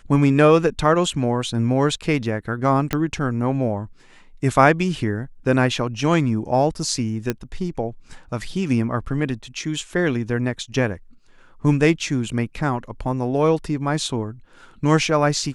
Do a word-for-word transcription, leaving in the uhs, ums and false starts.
When we know that Tardos Mors and Mors Kajak are gone to return no more, if I be here, then I shall join you all to see that the people of Helium are permitted to choose fairly their next Jeddak. Whom they choose may count upon the loyalty of my sword, nor shall I seek